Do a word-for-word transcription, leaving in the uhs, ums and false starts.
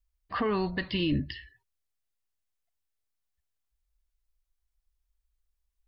Crew bedient.